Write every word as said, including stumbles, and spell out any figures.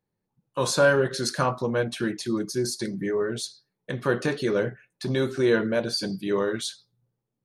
OSIRIX is complementary to existing viewers, in particular to nuclear medicine viewers.